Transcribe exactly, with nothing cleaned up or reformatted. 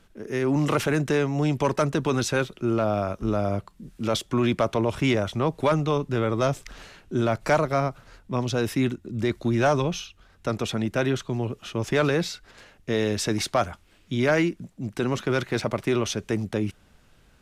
Eh, un referente muy importante puede ser la, la, las pluripatologías, ¿no? Cuando de verdad la carga, vamos a decir, de cuidados, tanto sanitarios como sociales, eh, se dispara. Y ahí tenemos que ver que es a partir de los setenta y